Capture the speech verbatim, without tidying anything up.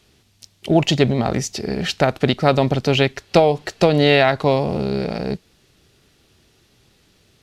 určite by mal ísť štát príkladom, pretože kto, kto nie je ako